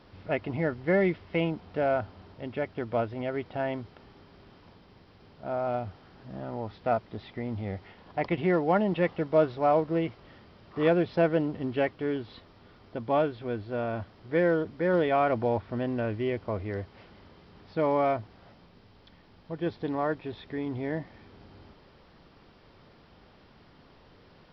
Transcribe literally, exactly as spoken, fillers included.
I can hear very faint uh, injector buzzing every time. Uh, and we'll stop the screen here. I could hear one injector buzz loudly. The other seven injectors, the buzz was uh, very barely audible from in the vehicle here. So uh, we'll just enlarge the screen here.